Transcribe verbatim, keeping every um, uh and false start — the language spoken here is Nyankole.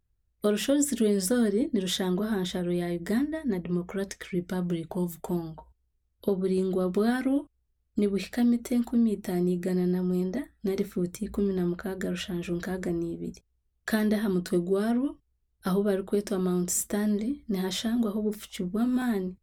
Orushozi rw'Enzori nirushangwa aha nsharo ya Uganda na Democratic Republic of Congo. Oburingwa bwarwo nibuhika mita enkumi itaano igana na mwenda nari fuuti ikumi na mukaaga rushanju nkaaga n'ibiri. Kandi aha mutwe gwarwo ahu barikwetwa Mount Stanley nihashangwaho obufuki bw'amaani